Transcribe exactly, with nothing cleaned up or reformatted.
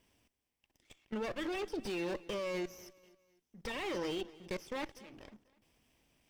And what we're going to do is dilate this rectangle.